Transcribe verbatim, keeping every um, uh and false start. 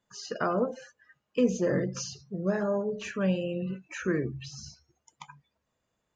of Izzard's well-trained troops.